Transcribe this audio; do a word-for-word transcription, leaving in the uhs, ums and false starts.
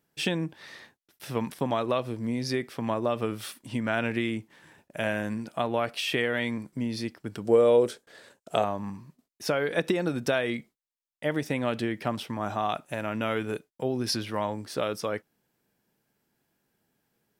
for, for my love of music, for my love of humanity, and I like sharing music with the world. Um, so at the end of the day, everything I do comes from my heart, and I know that all this is wrong. So it's like,